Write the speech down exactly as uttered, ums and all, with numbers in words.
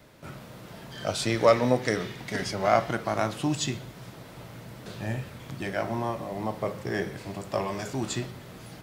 Así igual uno que, que se va a preparar sushi, ¿eh? Llega a una, a una parte, un restaurante de sushi,